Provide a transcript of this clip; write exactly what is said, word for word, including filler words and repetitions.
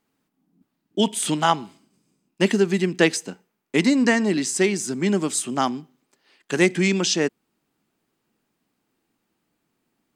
от Сунам. Нека да видим текста. Един ден Елисей замина в Сунам, където имаше